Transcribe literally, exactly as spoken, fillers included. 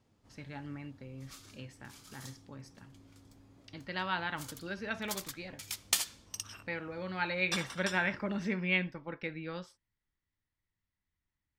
si realmente es esa la respuesta. Él te la va a dar, aunque tú decidas hacer lo que tú quieras. Pero luego no alegues, ¿verdad?, desconocimiento, porque Dios